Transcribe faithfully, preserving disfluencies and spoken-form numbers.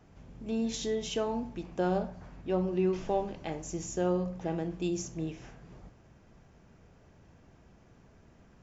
Lee Shih Shiong Peter Yong Lew Foong and Cecil Clementi Smith